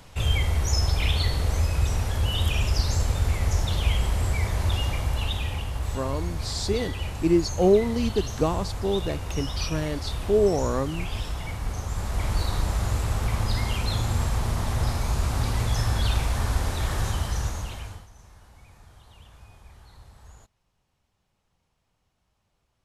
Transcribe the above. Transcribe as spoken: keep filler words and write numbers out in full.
From sin. It is only the gospel that can transform